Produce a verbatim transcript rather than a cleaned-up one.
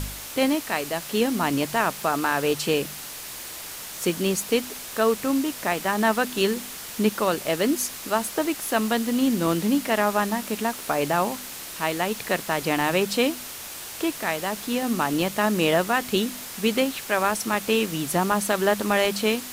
તેને કાયદાકીય માન્યતા આપવામાં આવે છે. સિડની સ્થિત કૌટુંબિક કાયદાના વકીલ નિકોલ એવન્સ વાસ્તવિક સંબંધની નોંધણી કરાવવાના કેટલાક ફાયદાઓ હાઇલાઇટ કરતા જણાવે છે કે કાયદાકીય માન્યતા મેળવવાથી વિદેશ પ્રવાસ માટે વિઝામાં સવલત મળે છે,